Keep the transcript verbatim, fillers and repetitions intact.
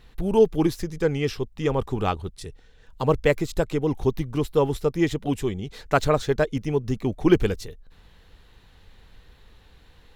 পুরো পরিস্থিতিটা নিয়ে সত্যিই আমার খুব রাগ হচ্ছে। আমার প্যাকেজটা কেবল ক্ষতিগ্রস্ত অবস্থাতেই এসে পৌঁছয়নি, তাছাড়া সেটা ইতিমধ্যেই কেউ খুলে ফেলেছে!